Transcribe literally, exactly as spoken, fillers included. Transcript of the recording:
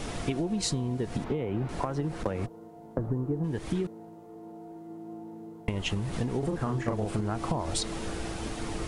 It will be seen that the A positive play has been given the Theodore expansion and overcome trouble from that cause.